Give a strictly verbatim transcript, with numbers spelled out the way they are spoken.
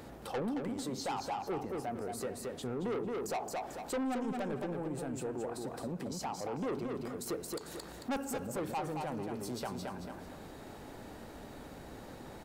同比是下滑 二点三 percent， 就是六兆。中央一般的公共预算收入啊是同比下滑了 六点五 percent。那怎么会发生这样的一个迹象呢？